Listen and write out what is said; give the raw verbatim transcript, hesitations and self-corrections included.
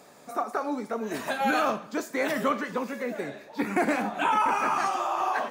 Stop, stop moving, stop moving. No, just stand there. Don't drink, don't drink anything. No!